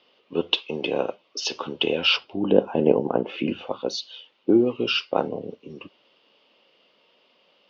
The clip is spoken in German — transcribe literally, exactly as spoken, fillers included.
Wird in der Sekundärspule eine um ein Vielfaches höhere Spannung induziert.